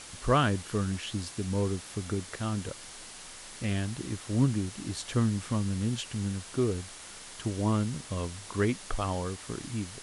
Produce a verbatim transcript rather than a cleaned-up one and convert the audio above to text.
Pride furnishes the motive for good conduct, and, if wounded, is turned from an instrument of good to one of great power for evil.